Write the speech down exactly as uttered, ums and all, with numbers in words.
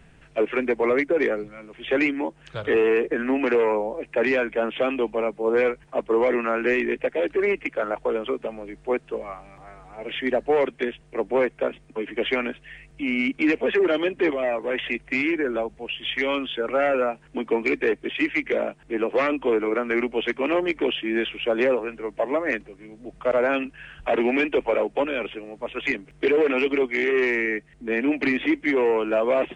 al Frente por la Victoria, al, al oficialismo, claro. eh, el número estaría alcanzando para poder aprobar una ley de esta característica, en la cual nosotros estamos dispuestos a, a recibir aportes, propuestas, modificaciones, y, y después seguramente va, va a existir la oposición cerrada, muy concreta y específica, de los bancos, de los grandes grupos económicos y de sus aliados dentro del Parlamento, que buscarán argumentos para oponerse, como pasa siempre. Pero bueno, yo creo que en un principio la base